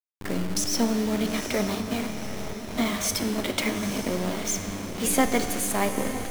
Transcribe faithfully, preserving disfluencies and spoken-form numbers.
So one morning after a nightmare, I asked him what a Terminator was. He said that it's a cyborg,